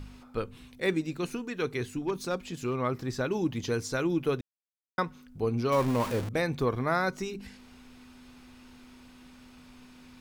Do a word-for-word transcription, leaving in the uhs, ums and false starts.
E vi dico subito che su WhatsApp ci sono altri saluti. C'è il saluto di buongiorno e bentornati.